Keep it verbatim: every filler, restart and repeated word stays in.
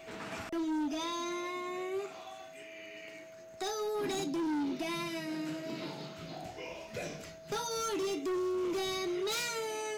दूंगा, तोड़ दूंगा, तोड़ दूंगा मैं।